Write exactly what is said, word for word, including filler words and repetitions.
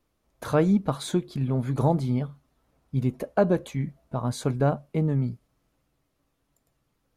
Trahi par ceux qui l'ont vu grandir, il est abattu par un soldat ennemi.